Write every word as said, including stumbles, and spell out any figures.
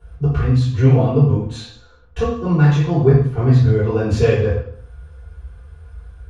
The prince drew on the boots, took the magical whip from his girdle, and said,